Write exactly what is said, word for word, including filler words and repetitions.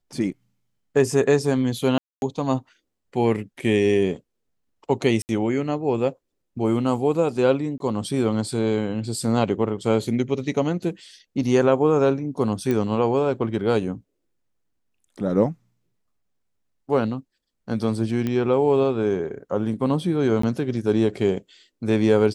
Sí, Ese, ese me suena, me gusta más porque, ok, si voy a una boda, voy a una boda de alguien conocido en ese, en ese escenario, correcto. O sea, siendo hipotéticamente, iría a la boda de alguien conocido, no a la boda de cualquier gallo. claro. Bueno, entonces yo iría a la boda de alguien conocido y obviamente gritaría que debía haber